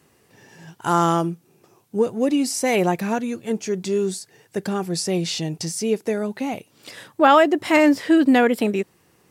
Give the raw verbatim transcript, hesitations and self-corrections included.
Um, what, what do you say? Like, how do you introduce the conversation to see if they're okay? Well, it depends who's noticing these.